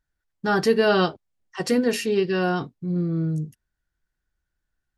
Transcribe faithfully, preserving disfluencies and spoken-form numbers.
那这个还真的是一个，嗯，